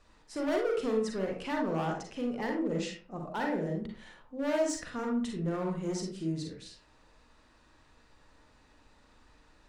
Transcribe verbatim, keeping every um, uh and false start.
So when the kings were at Camelot, King Anguish of Ireland was come to know his accusers.